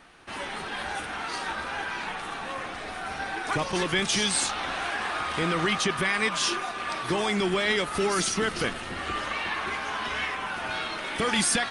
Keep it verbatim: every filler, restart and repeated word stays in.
Couple of inches in the reach advantage, going the way of Forrest Griffin. thirty seconds.